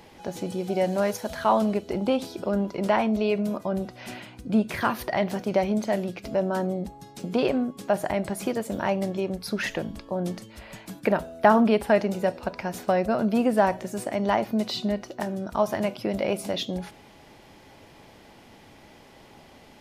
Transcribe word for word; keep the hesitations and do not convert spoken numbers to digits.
dass sie dir wieder neues Vertrauen gibt in dich und in dein Leben und die Kraft einfach, die dahinter liegt, wenn man dem, was einem passiert ist im eigenen Leben, zustimmt. Und genau, darum geht es heute in dieser Podcast-Folge. Und wie gesagt, es ist ein Live-Mitschnitt ähm, aus einer Q and A-Session.